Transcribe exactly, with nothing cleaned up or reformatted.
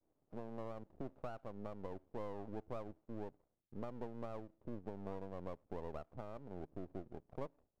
running around two Clapham Mambo, so we'll probably see it Monday night, Tuesday morning on that floor at that time, and we'll see if it will click.